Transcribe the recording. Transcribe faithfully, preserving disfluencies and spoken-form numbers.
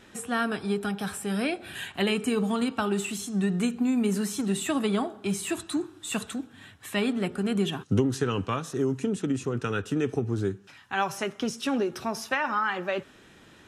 Islam y est incarcérée. Elle a été ébranlée par le suicide de détenus, mais aussi de surveillants. Et surtout, surtout, Faïd la connaît déjà. Donc c'est l'impasse et aucune solution alternative n'est proposée. Alors cette question des transferts, hein, elle va être